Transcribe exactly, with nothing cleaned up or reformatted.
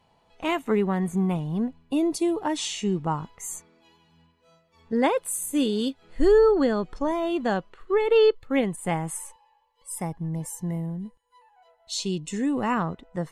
everyone's name into a shoebox. "Let's see who will play the pretty princess," said Miss Moon. She drew out the